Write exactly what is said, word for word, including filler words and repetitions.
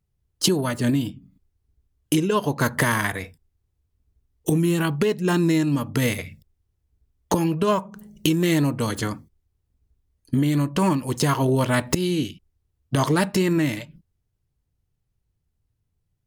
ci wacho ni iloko kakare omira bed lanen maber kong dok ineno dojo mino ton ochako wot atir dok latine